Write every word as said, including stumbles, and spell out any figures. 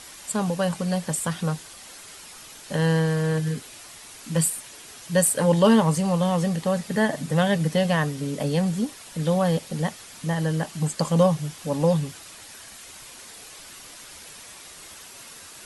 صعب بابا ياخدنا يفسحنا. أه بس بس والله العظيم والله العظيم بتقعد كده دماغك بترجع للأيام دي، اللي هو لا لا لا لا مفتقداها والله.